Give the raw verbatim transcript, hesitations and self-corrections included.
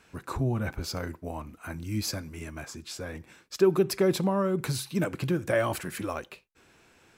record episode one and you sent me a message saying, still good to go tomorrow? Because, you know, we can do it the day after if you like.